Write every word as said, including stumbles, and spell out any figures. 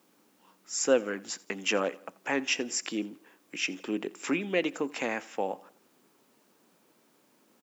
Servants enjoyed a pension scheme which included free medical care for